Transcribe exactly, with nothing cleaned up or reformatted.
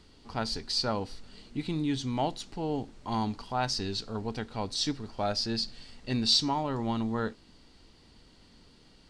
class itself, you can use multiple um, classes, or what they're called superclasses, in the smaller one where